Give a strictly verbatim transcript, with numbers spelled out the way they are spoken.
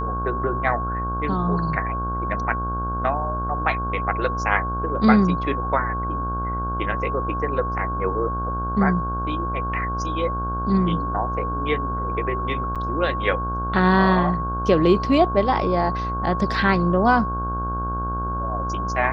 tương đương nhau, nhưng Ờ. một cái thì nó mạnh nó nó mạnh về mặt lâm sàng, tức là bác sĩ Ừm. chuyên khoa thì thì nó sẽ có tính chất lâm sàng nhiều hơn. Bác Ừm. sĩ ngành thạc sĩ ấy thì Ừm. nó sẽ nghiêng về cái bên nghiên cứu là nhiều. Đó. À, kiểu lý thuyết với lại, à, à, thực hành, đúng không? Đúng rồi, chính xác.